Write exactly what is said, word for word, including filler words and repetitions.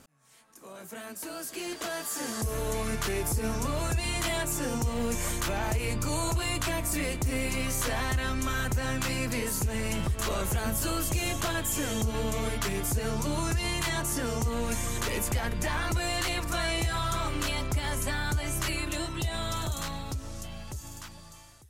Твой французский поцелуй, ты целуй меня, целуй. Твои губы как цветы с ароматами весны. Твой французский поцелуй, ты целуй меня, целуй. Ведь когда были вдвоем, мне казалось, ты влюблен.